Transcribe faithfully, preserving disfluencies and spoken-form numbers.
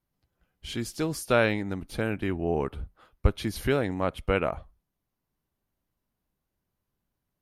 She's still staying in the maternity ward, but she's feeling much better.